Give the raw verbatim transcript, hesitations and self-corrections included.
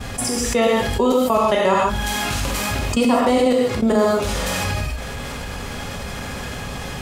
fantastiske udfordringer, de har begge med